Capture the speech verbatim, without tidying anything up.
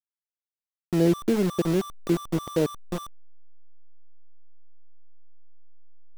Найти в интернете песню «Секса».